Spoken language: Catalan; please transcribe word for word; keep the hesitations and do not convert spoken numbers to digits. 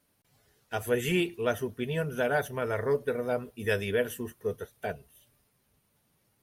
Afegí les opinions d'Erasme de Rotterdam i de diversos protestants.